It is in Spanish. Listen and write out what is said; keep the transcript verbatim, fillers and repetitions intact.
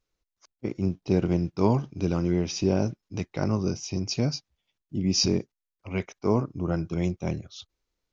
Fue interventor de la Universidad, decano de ciencias y vicerrector durante veinte años.